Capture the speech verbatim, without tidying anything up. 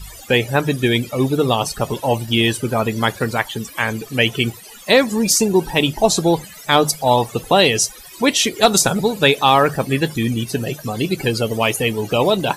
they have been doing over the last couple of years regarding microtransactions and making every single penny possible out of the players. Which, understandable, they are a company that do need to make money because otherwise they will go under.